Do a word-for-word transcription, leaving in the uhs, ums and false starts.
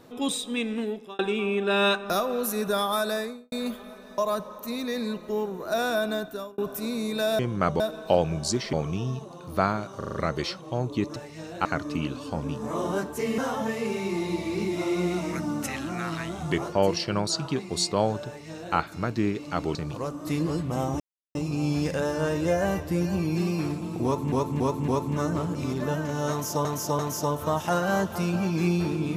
قص منه قليلا أو زد عليه رتل القرآن ترتیلا. مباحث آموزش خوانی و روش های ترتیل خوانی به کارشناسی استاد احمد ابوالسمی. آياته واضمأ إلى صفحاته.